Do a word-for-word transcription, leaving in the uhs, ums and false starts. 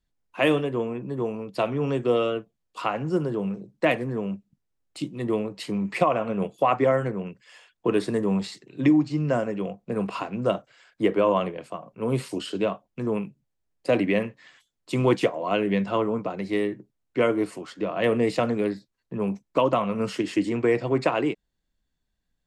还有那种那种咱们用那个盘子那种带着那种挺那种挺漂亮那种花边儿那种，或者是那种鎏金呐、那种那种盘子，也不要往里面放，容易腐蚀掉。那种在里边经过搅啊里边，它会容易把那些边儿给腐蚀掉。还有那像那个那种高档的那种水水晶杯，它会炸裂。